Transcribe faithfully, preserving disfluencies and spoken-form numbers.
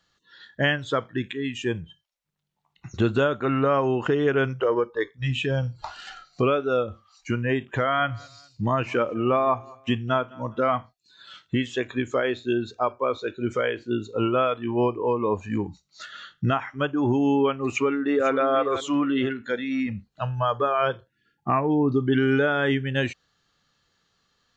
and supplications. Jazakallahu khairan to our technician, Brother Junaid Khan, MashaAllah, Jinnat Mota. His sacrifices, Appa sacrifices, Allah reward all of you. Nahmaduhu wa nusalli ala rasulihil kareem. Amma ba'd, a'udhu billahi minash